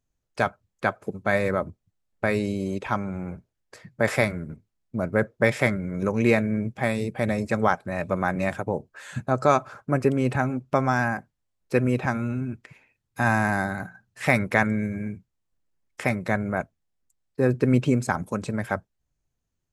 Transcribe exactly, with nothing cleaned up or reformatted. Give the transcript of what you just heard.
จับจับผมไปแบบไปทำไปแข่งเหมือนไปไปแข่งโรงเรียนภายภายในจังหวัดเนี่ยประมาณเนี้ยครับผมแล้วก็มันจะมีทั้งประมาณจะมีทั้งอ่าแข่งกันแข่งกันแบบจะจะมีทีมสามคนใช่ไหมครับ